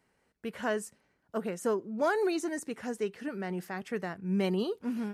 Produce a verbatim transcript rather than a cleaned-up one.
Because, okay, so one reason is because they couldn't manufacture that many. Mm-hmm.